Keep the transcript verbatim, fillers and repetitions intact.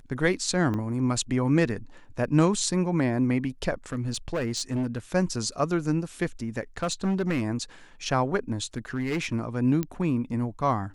the great ceremony must be omitted, that no single man may be kept from his place in the defences other than the fifty that custom demands shall witness the creation of a new queen in Ocar.